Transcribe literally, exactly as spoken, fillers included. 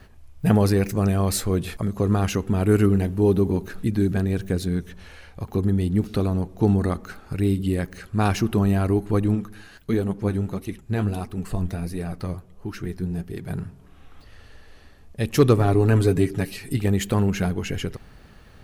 Nem azért van-e az, hogy amikor mások már örülnek, boldogok, időben érkezők, akkor mi még nyugtalanok, komorak, régiek, más utonjárók vagyunk, olyanok vagyunk, akik nem látunk fantáziát a húsvét ünnepében. Egy csodaváró nemzedéknek igenis tanulságos eset.